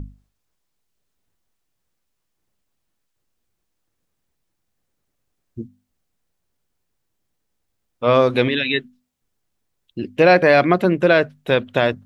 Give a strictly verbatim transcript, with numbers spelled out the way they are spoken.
اه، جميلة جدا. طلعت هي عامة، طلعت بتاعت